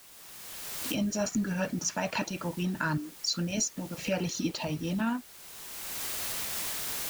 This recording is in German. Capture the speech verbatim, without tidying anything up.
Die Insassen gehörten zwei Kategorien an: zunächst nur gefährliche Italiener